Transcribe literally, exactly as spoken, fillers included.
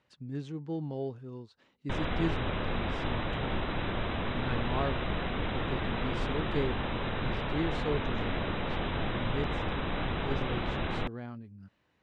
Its miserable molehills is a dismal place in the twilight, and I marvel that they can be so gay, these dear soldiers of ours, in the midst of the desolation surrounding them.